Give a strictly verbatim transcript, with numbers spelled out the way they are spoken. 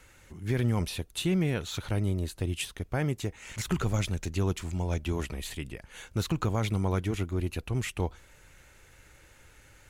Вернемся к теме сохранения исторической памяти. Насколько важно это делать в молодежной среде? Насколько важно молодежи говорить о том, что